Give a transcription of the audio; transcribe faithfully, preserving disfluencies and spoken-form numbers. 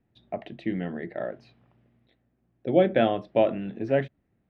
up to two memory cards. The white balance button is actually